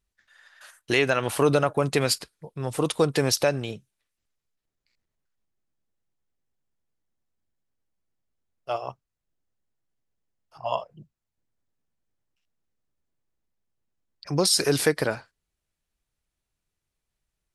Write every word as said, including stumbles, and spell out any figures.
ليه؟ ده انا المفروض انا كنت مست... المفروض كنت مستني. اه. اه. بص الفكرة.